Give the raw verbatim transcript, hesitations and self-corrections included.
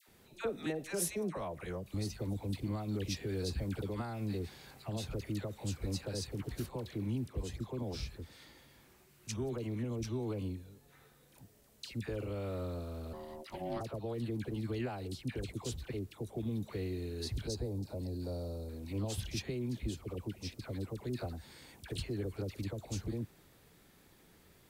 mettersi in proprio. Noi stiamo continuando a ricevere sempre domande, la nostra attività consulenziale è sempre più forte, il Mimpro si conosce, giovani o meno giovani, chi per uh, voglia imprenditoriale, chi perché costretto, comunque eh, si presenta nel, nei nostri centri, soprattutto in città metropolitana, per chiedere quell'attività consulenziale.